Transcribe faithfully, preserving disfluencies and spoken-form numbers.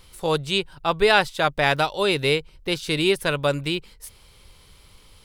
फौजी अभ्यास चा पैदा होए दे ते शरीर सरबंधी